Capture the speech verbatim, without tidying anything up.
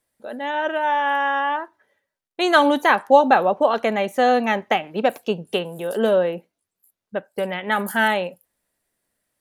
ก็น่ารัก นี่น้องรู้จักพวกแบบว่าพวก Organizer งานแต่งที่แบบเก่ง ๆ เยอะเลย แบบจะแนะนำให้